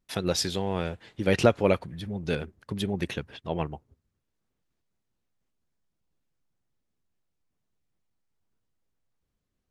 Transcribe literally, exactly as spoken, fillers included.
Fin de la saison, euh, il va être là pour la Coupe du Monde, euh, Coupe du Monde des clubs, normalement.